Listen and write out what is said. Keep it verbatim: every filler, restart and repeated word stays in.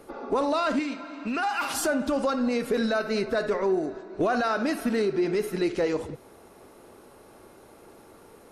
والله ما أحسنت ظني في الذي تدعو ولا مثلي بمثلك يخبر.